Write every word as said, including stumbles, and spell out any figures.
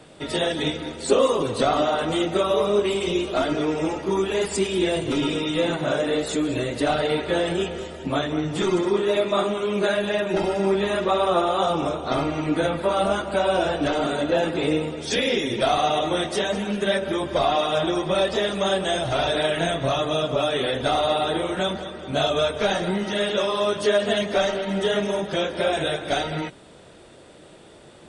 चली सो जानी गौरी अनुकूल सियही हर शुन जाए कहीं मंजूल मंगल मूल वाम अंग पहक न लगे। श्री रामचंद्र कृपालु भज मन हरण भव भय दारुणम नव कंज लोचन कंज मुख कर कंज